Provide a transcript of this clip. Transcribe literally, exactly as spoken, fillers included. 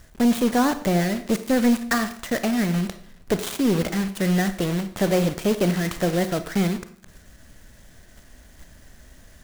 When she got there, the servants asked her errand, but she would answer nothing till they had taken her to the little prince.